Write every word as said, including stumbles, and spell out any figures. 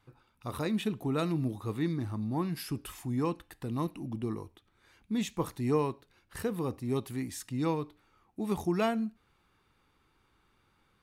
החיים של כולנו מורכבים מהמון שותפויות קטנות וגדולות, משפחתיות, חברתיות ועסקיות, ובכולן